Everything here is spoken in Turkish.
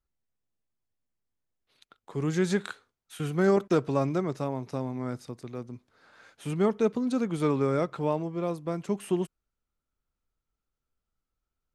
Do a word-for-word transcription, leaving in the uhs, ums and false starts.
Kurucacık. Süzme yoğurtla yapılan değil mi? Tamam tamam, evet, hatırladım. Süzme yoğurtla yapılınca da güzel oluyor ya. Kıvamı biraz, ben çok sulu